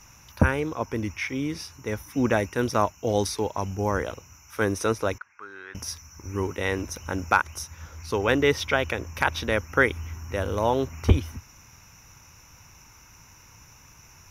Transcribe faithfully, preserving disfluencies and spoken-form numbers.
time up in the trees, their food items are also arboreal. For instance, like birds, rodents, and bats. So when they strike and catch their prey, their long teeth